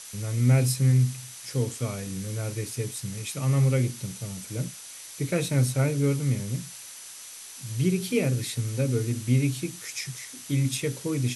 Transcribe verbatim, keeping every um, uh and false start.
Yani Mersin'in çoğu sahilinde, neredeyse hepsinde. İşte Anamur'a gittim falan filan. Birkaç tane sahil gördüm yani. Bir iki yer dışında böyle bir iki küçük ilçe, koy dışında